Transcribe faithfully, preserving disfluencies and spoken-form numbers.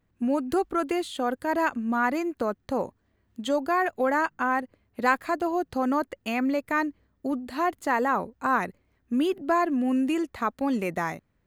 ᱢᱚᱫᱽᱫᱷᱚᱯᱨᱚᱫᱮᱥ ᱥᱚᱨᱠᱟᱨᱟᱜ ᱢᱟᱨᱮᱱ ᱛᱚᱛᱛᱷᱚ, ᱡᱳᱜᱟᱲ ᱚᱲᱟᱜ ᱟᱨ ᱨᱟᱠᱷᱟᱫᱚᱦᱚ ᱛᱷᱚᱱᱚᱛ ᱮᱢ ᱞᱮᱠᱟᱱ ᱩᱫᱽᱫᱷᱟᱹᱨ ᱪᱟᱞᱟᱣ ᱟᱨ ᱢᱤᱫ ᱵᱟᱨ ᱢᱩᱱᱫᱤᱞ ᱛᱷᱟᱯᱚᱱ ᱞᱮᱫᱟᱭ ᱾